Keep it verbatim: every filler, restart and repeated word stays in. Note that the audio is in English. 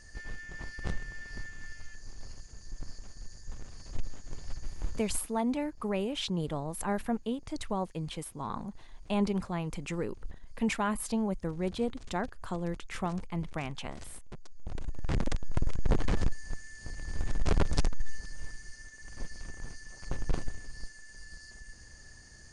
Their slender, grayish needles are from eight to twelve inches long and inclined to droop, contrasting with the rigid, dark-colored trunk and branches.